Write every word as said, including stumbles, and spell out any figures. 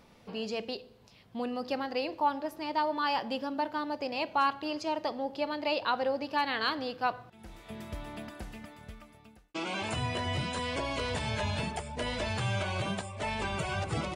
B J P മുൻ മുഖ്യമന്ത്രിയും കോൺഗ്രസ് നേതാവുമായ ദിഗംബർ കാമത്തിനെ പാർട്ടിയിൽ ചേർത്ത് മുഖ്യമന്ത്രിയെ അവരോധിക്കാനാണ് നീക്കം.